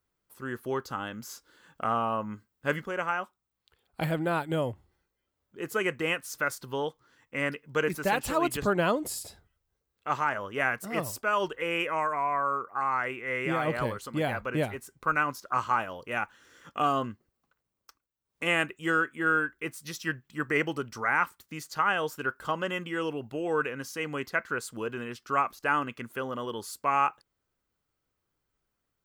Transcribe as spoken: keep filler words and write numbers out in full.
three or four times. Um, have you played a Heil? I have not, no. It's like a dance festival, and but it's That's how it's just pronounced? A Heil, yeah. It's oh. it's spelled A R R I A I L yeah, okay. or something yeah, like that, but it's, yeah. it's pronounced a Heil, yeah. Um, and you're you're it's just you're you're able to draft these tiles that are coming into your little board in the same way Tetris would, and it just drops down and can fill in a little spot.